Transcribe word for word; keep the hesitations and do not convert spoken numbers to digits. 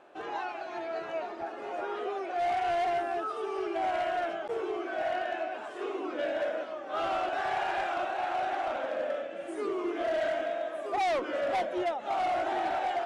Mattia!